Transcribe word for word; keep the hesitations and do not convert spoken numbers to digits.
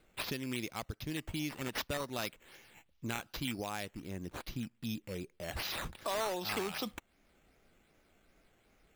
sending me the opportunities, and it's spelled like not T Y at the end. It's T E A S. Oh, so uh, it's a